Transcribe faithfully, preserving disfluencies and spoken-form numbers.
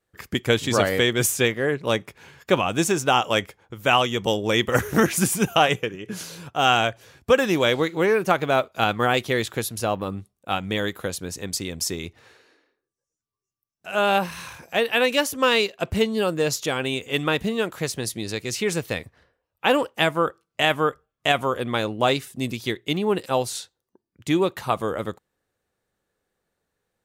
because she's right. a famous singer. Like, come on, this is not like valuable labor for society. Uh, but anyway, we're we're going to talk about uh, Mariah Carey's Christmas album, uh, "Merry Christmas," M C M C. Uh, and, and I guess my opinion on this, Johnny, in my opinion on Christmas music is, here's the thing. I don't ever, ever, ever in my life need to hear anyone else do a cover of a